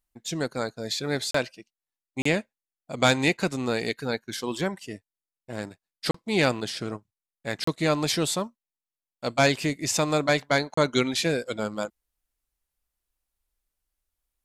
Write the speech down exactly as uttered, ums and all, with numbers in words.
Tüm yakın arkadaşlarım hepsi erkek. Niye? Ha, ben niye kadınla yakın arkadaş olacağım ki? Yani çok mu iyi anlaşıyorum? Yani çok iyi anlaşıyorsam ha, belki insanlar belki ben bu kadar görünüşe de önem vermiyor.